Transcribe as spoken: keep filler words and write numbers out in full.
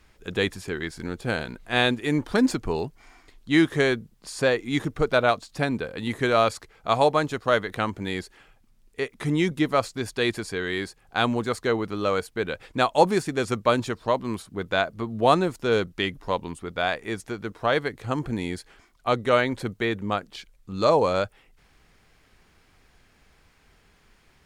a data series in return. And in principle, you could say you could put that out to tender, and you could ask a whole bunch of private companies, It, can you give us this data series and we'll just go with the lowest bidder? Now, obviously, there's a bunch of problems with that. But one of the big problems with that is that the private companies are going to bid much lower